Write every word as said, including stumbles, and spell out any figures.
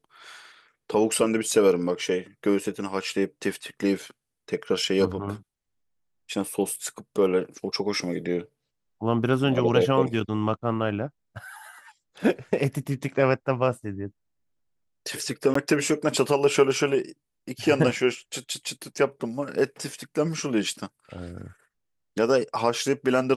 Tavuk sandviç severim bak şey. Göğüs etini haşlayıp tiftikleyip tekrar şey Hı yapıp hı. içine sos sıkıp böyle o çok hoşuma gidiyor. Ulan biraz önce Arada uğraşamam yaparım. diyordun makarnayla. Eti tiftiklemekten bahsediyordun. Tiftiklemekte bir şey yok. Ne çatalla şöyle şöyle iki yandan şöyle çıt çıt çıt çıt yaptım mı et tiftiklenmiş oluyor işte. Ee, Ya da haşlayıp blender